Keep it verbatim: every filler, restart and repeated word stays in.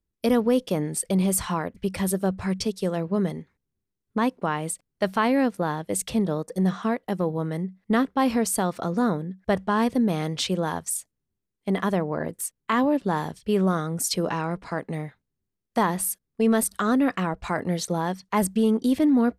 It awakens in his heart because of a particular woman. Likewise, the fire of love is kindled in the heart of a woman not by herself alone, but by the man she loves. In other words, our love belongs to our partner. Thus, we must honor our partner's love as being even more